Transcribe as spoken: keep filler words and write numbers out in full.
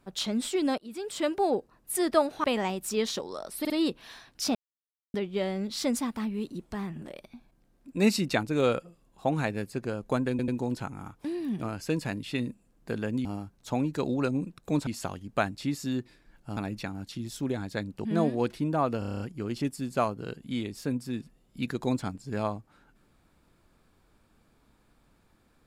程序呢已经全部自动化被来接手了，所以潜的人剩下大约一半了。Nancy 讲这个鸿海的这个关灯灯工厂啊，嗯，呃，生产线的人力啊，从、呃、一个无人工厂少一半，其实呃来讲啊，其实数量还是很多。嗯、那我听到的有一些制造的业，甚至一个工厂只要